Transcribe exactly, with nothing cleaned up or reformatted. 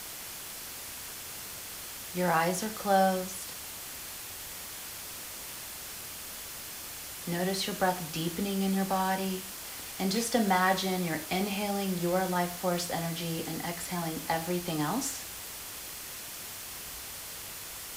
Your eyes are closed. Notice your breath deepening in your body, and just imagine you're inhaling your life force energy and exhaling everything else.